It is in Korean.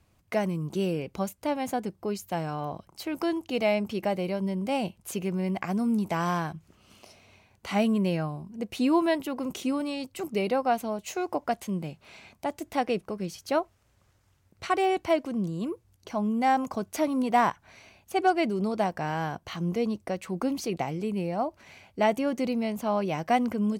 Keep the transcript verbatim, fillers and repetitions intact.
가는 길 버스 타면서 듣고 있어요. 출근길엔 비가 내렸는데 지금은 안 옵니다. 다행이네요. 근데 비 오면 조금 기온이 쭉 내려가서 추울 것 같은데 따뜻하게 입고 계시죠? 팔일팔구 님, 경남 거창입니다. 새벽에 눈 오다가 밤 되니까 조금씩 날리네요. 라디오 들으면서 야간 근무